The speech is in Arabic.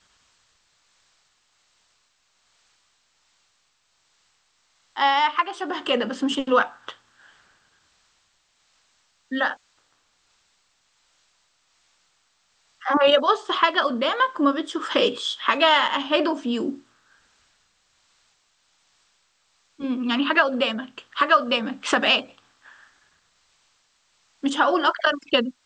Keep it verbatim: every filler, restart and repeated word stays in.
آه حاجة شبه كده بس مش الوقت. لا. هي بص حاجة قدامك وما بتشوفهاش، حاجة ahead of you. مم، يعني حاجة قدامك، حاجة قدامك سابقاك. مش هقول اكتر من كده.